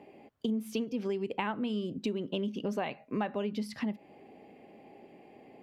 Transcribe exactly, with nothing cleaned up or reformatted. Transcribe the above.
instinctively, without me doing anything, it was like my body just kind of